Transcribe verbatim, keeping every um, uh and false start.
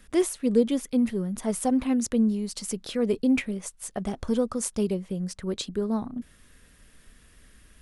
This religious influence has sometimes been used to secure the interests of that political state of things to which he belonged.